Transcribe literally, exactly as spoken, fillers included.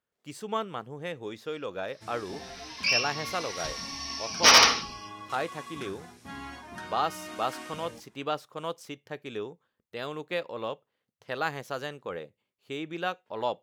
কিছুমান মানুহে হৈচৈ লগায় আৰু ঠেলা-হেঁচা লগায় অথবা ঠাই থাকিলেও বাছ বাছখনত চিটিবাছখনত চিট থাকিলেও তেওঁলোকে অলপ ঠেলা-হেঁচা যেন কৰে সেইবিলাক অলপ